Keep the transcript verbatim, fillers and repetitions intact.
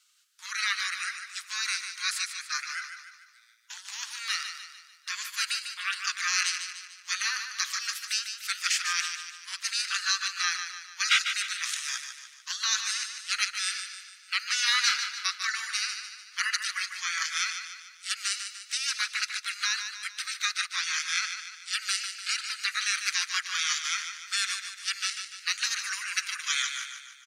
அவர்கள் இவ்வாறு வாசிக்கின்றார்கள்: அல்லாஹும்ம தவஃபனி மஅல் அப்ராரி வலா தகல்லஃப்னி ஃபில் அஷ்ராரி வக்னி அஸாபன் நார் வல்ஹக்னி பில் அஹ்யார். அல்லாஹ்வே, எனக்கு நன்மையான மக்களோடு மரணத்தை வழங்குவாயாக, என்னை தீய மக்களுக்கு பின்னால் விட்டு வைக்காதிருப்பாயாக, என்னை நெருப்பு தண்டலிலிருந்து காப்பாற்றுவாயாக, மேலும் என்னை நல்லவர்களோடு இணைத்து விடுவாயாக.